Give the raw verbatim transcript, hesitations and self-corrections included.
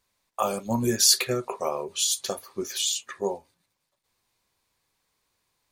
I am only a scarecrow stuffed with straw.